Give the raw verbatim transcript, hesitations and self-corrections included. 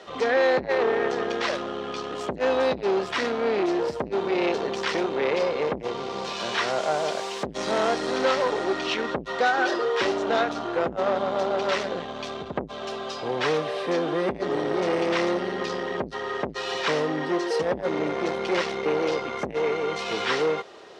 Girl, it's too real, it's too real, it's too real, it's too real. Uh-huh. Hard to know what you got, it's not gone. Oh, if it really is, can you tell me if it exists?